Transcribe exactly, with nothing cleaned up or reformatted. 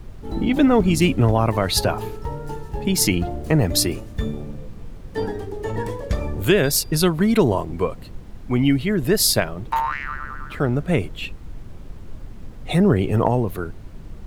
even though he's eaten a lot of our stuff. P C and M C. This is a read-along book. When you hear this sound, turn the page. Henry and Oliver